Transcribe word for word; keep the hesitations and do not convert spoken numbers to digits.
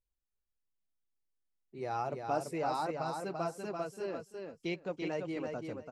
यार बस यार बस बस बस केक कब खिलाएगी ये बता चल।